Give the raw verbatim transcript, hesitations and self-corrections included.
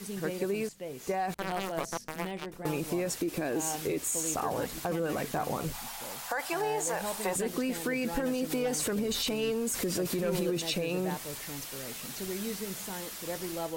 Hercules definitely Prometheus because it's solid. I really like that one. Hercules physically freed Prometheus from his chains because, like, you know, he was chained. So we're using science at every level.